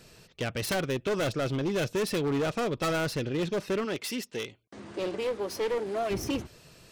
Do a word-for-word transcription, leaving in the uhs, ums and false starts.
que a pesar de todas las medidas de seguridad adoptadas, el riesgo cero no existe. El riesgo cero no existe.